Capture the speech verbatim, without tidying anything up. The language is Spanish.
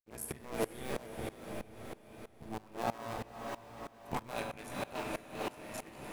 un estilo de vida, como una forma de presentarse, por así decirlo.